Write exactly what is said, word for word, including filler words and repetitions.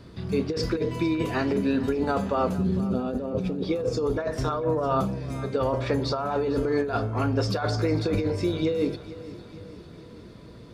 You just click P and it will bring up uh, uh, the option here. So that's how uh, the options are available on the start screen. So you can see here